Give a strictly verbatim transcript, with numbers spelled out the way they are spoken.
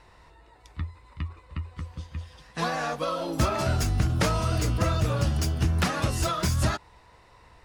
Have a word for your brother.